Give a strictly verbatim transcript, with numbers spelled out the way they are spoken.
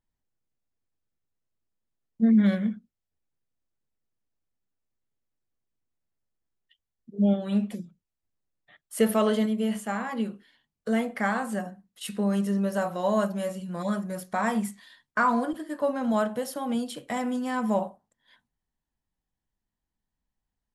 Uhum. Muito. Você falou de aniversário, lá em casa, tipo, entre os meus avós, minhas irmãs, meus pais, a única que comemoro pessoalmente é a minha avó.